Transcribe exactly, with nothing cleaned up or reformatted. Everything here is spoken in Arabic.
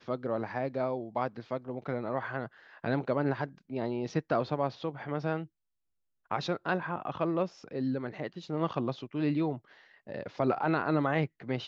الفجر ولا حاجة، وبعد الفجر ممكن أنا أروح أنا أنام كمان لحد يعني ستة أو سبعة الصبح مثلا، عشان ألحق أخلص اللي ملحقتش إن أنا أخلصه طول اليوم. آه، فلا أنا أنا معاك ماشي.